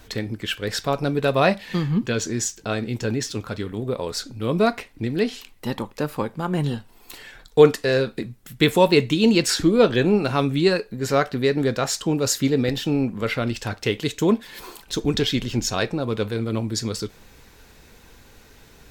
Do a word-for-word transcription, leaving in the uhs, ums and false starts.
potenten Gesprächspartner mit dabei. Mhm. Das ist ein Internist und Kardiologe aus Nürnberg, nämlich der Doktor Volkmar Mennel. Und äh, bevor wir den jetzt hören, haben wir gesagt, werden wir das tun, was viele Menschen wahrscheinlich tagtäglich tun, zu unterschiedlichen Zeiten, aber da werden wir noch ein bisschen was dazu.